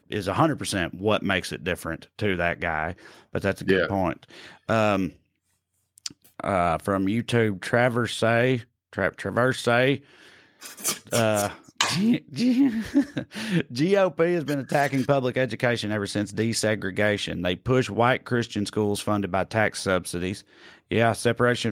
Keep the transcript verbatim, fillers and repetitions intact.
is one hundred percent what makes it different to that guy. But that's a good yeah. point. Um, uh, from YouTube, Traverse say, Tra- Traverse say, uh, G- G- G O P has been attacking public education ever since desegregation. They push white Christian schools funded by tax subsidies. Yeah, separation